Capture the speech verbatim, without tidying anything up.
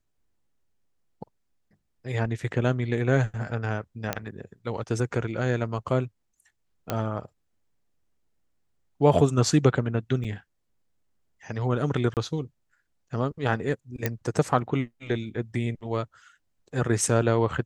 يعني في كلامي لإله أنا يعني لو أتذكر الآية لما قال آه وأخذ نصيبك من الدنيا، يعني هو الأمر للرسول. تمام، يعني إيه؟ أنت تفعل كل ال- الدين والرسالة وخدمة